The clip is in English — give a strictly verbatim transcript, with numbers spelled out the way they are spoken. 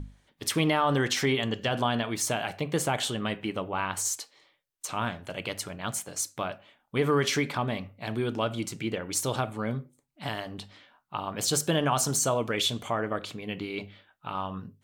Between now and the retreat and the deadline that we've set, I think this actually might be the last time that I get to announce this, but we have a retreat coming and we would love you to be there. We still have room, and um, it's just been an awesome celebration, part of our community. Um,